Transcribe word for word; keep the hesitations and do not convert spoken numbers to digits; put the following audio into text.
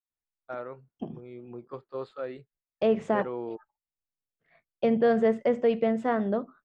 claro, muy, muy costoso ahí, Exacto. pero Entonces estoy pensando